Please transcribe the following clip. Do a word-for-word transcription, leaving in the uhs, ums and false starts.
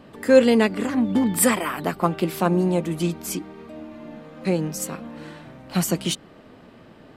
Curle una gran buzzarada con quel famiglia giudizi. Pensa, la sa chi